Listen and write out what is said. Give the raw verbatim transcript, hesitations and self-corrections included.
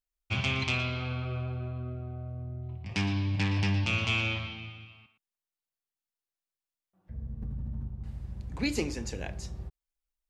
Greetings, Internet.